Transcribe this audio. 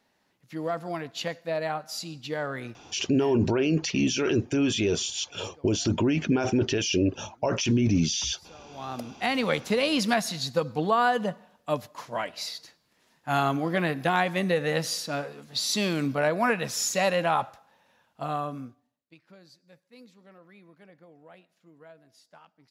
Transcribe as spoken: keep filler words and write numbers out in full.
If you ever want to check that out, see Jerry. Known brain teaser enthusiasts was the Greek mathematician Archimedes. So, um, anyway, today's message, the blood of Christ. Um, we're going to dive into this uh, soon, but I wanted to set it up um, because the things we're going to read, we're going to go right through rather than stopping